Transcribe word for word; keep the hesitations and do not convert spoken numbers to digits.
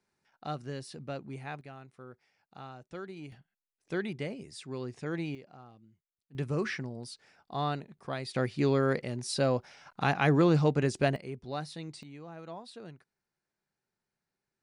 of this, but we have gone for uh, thirty, thirty days, really thirty um, devotionals on Christ our healer. And so I, I really hope it has been a blessing to you. I would also encourage